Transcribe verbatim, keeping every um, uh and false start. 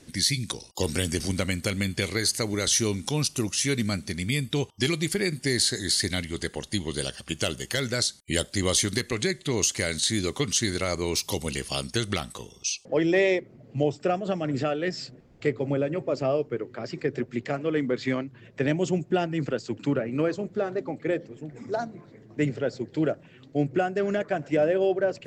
veinticinco. Comprende fundamentalmente restauración, construcción y mantenimiento de los diferentes escenarios deportivos de la capital de Caldas y activación de proyectos que han sido considerados como elefantes blancos. Hoy le mostramos a Manizales que como el año pasado, pero casi que triplicando la inversión, tenemos un plan de infraestructura y no es un plan de concreto, es un plan de infraestructura, un plan de una cantidad de obras que